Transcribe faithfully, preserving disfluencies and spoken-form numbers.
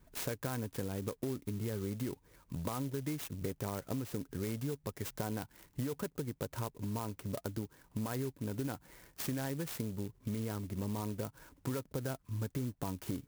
ꯁꯔꯀꯥꯔꯅ ꯆꯂꯥꯏꯕ all India radio, Bangladesh Betar ꯑꯃꯁꯨꯡ ꯔꯦꯗꯤꯑꯣ ꯄꯥꯀꯤꯁꯇꯥꯟꯅ ꯌꯣꯛꯈꯠꯄꯒꯤ ꯄꯊꯥꯞ ꯃꯥꯡꯈꯤꯕ ꯑꯗꯨ ꯃꯥꯌꯣꯛꯅꯗꯨꯅ ꯁꯤꯟꯅꯥꯏꯕꯁꯤꯡꯕꯨ ꯃꯤꯌꯥꯝꯒꯤ ꯃꯃꯥꯡꯗ ꯄꯨꯔꯛꯄꯗ ꯃꯇꯦꯡ ꯄꯥꯡꯈꯤ꯫